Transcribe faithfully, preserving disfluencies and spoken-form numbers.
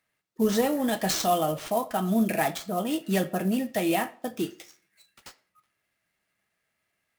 Poseu una cassola al foc amb un raig d'oli i el pernil tallat petit.